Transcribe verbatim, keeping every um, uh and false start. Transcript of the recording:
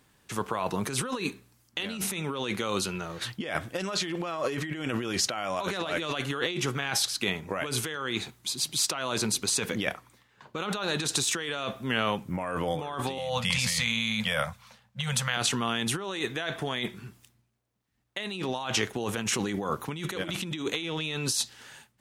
of a problem because really anything yeah. really goes in those. Yeah, unless you're well, if you're doing a really stylized. Okay, like, like you know, like your Age of Masks game right. was very stylized and specific. Yeah, but I'm talking about just a straight up, you know, Marvel, Marvel, D- D C, yeah, Mutants Masterminds. Really, at that point, any logic will eventually work when you get yeah. when you can do aliens.